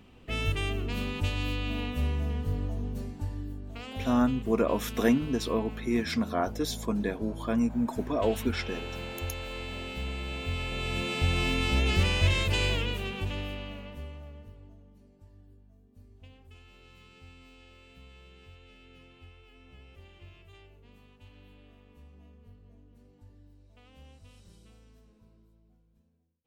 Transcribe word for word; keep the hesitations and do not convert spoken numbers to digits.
Der Plan wurde auf Drängen des Europäischen Rates von der hochrangigen Gruppe aufgestellt.